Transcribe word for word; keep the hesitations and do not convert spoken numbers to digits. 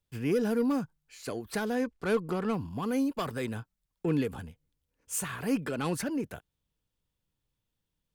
रेलहरूमा शौचालय प्रयोग गर्न मनै पर्दैन, उनले भने। साह्रै गनाउँछन् नि त।